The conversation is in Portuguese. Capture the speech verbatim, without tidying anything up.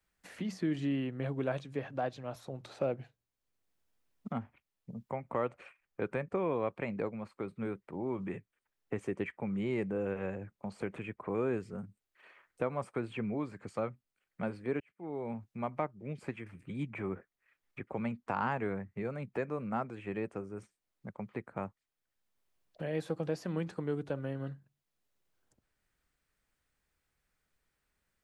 Difícil de mergulhar de verdade no assunto, sabe? Ah, eu concordo. Eu tento aprender algumas coisas no YouTube, receita de comida, conserto de coisa, até umas coisas de música, sabe? Mas vira tipo uma bagunça de vídeo, de comentário, e eu não entendo nada direito, às vezes. É complicado. É, isso acontece muito comigo também, mano.